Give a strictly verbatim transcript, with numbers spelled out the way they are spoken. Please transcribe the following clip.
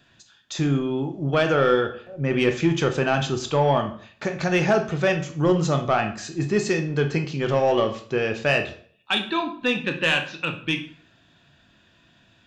to weather maybe a future financial storm? Can, can they help prevent runs on banks? Is this in the thinking at all of the Fed? I don't think that that's a big